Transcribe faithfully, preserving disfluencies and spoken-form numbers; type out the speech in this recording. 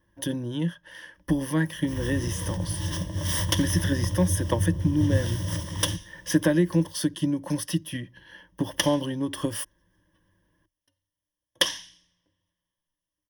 tenir pour vaincre une résistance. Mais cette résistance, c'est en fait nous-mêmes. C'est aller contre ce qui nous constitue pour prendre une autre forme.